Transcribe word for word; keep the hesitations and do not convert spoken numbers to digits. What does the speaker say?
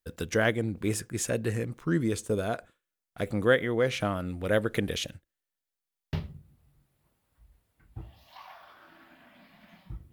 that the dragon basically said to him previous to that, I can grant your wish on whatever condition.